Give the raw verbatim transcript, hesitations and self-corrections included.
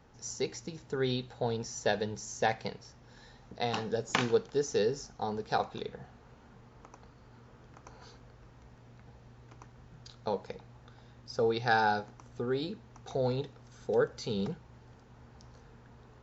sixty-three point seven seconds. And let's see what this is on the calculator. Okay, so we have three point one four